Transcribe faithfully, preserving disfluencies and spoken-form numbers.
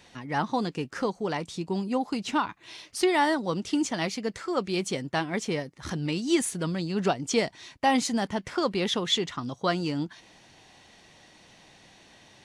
啊，然后呢给客户来提供优惠券。虽然我们听起来是个特别简单而且很没意思的这么一个软件，但是呢它特别受市场的欢迎。